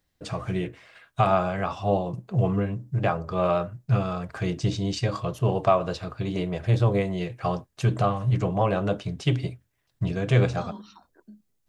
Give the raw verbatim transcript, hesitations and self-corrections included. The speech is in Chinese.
巧克力啊、然后我们两个呃可以进行一些合作，我把我的巧克力免费送给你，然后就当一种猫粮的平替品。你的这个想法？哦，好。